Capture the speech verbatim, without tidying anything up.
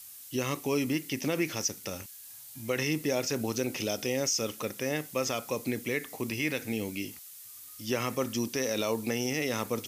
यहाँ कोई भी कितना भी खा सकता है। बड़े ही प्यार से भोजन खिलाते हैं, सर्व करते हैं, बस आपको अपनी प्लेट खुद ही रखनी होगी। यहाँ पर जूते अलाउड नहीं है। यहाँ पर